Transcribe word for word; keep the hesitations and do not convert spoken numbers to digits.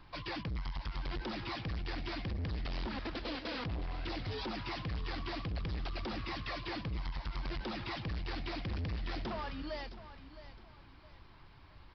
Party lit.